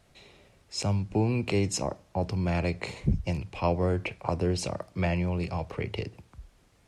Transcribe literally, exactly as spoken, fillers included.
Some boom gates are automatic and powered, others are manually operated.